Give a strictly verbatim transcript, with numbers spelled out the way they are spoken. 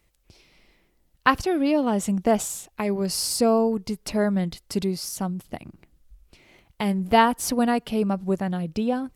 After realizing this, I was so determined to do something. And that's when I came up with an idea